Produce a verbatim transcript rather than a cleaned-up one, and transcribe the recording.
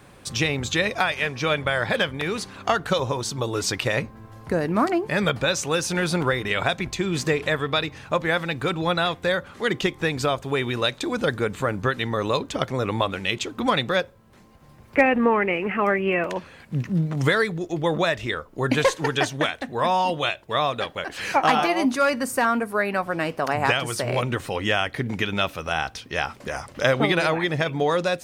James J. I am joined by our head of news, our co-host Melissa K. Good morning. And the best listeners in radio. Happy Tuesday, everybody. Hope you're having a good one out there. We're going to kick things off the way we like to with our good friend Brittany Merlot, talking a little Mother Nature. Good morning, Britt. Good morning. How are you? Very, we're wet here. We're just, we're just wet. We're all wet. We're all no wet. Uh, I did enjoy the sound of rain overnight, though. I have to say that was wonderful. Yeah, I couldn't get enough of that. Yeah, yeah. Uh, we gonna, are we gonna have more of that